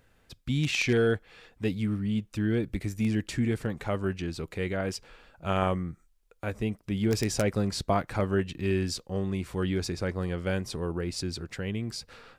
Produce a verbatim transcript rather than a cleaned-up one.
Be sure that you read through it, because these are two different coverages, okay, guys? Um, I think the U S A Cycling spot coverage is only for U S A Cycling events or races or trainings.